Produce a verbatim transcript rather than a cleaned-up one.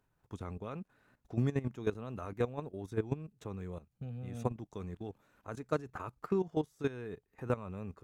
장관, 국민의힘 쪽에서는 나경원, 오세훈 전 의원 음. 이 선두권이고 아직까지 다크 호스에 해당하는 그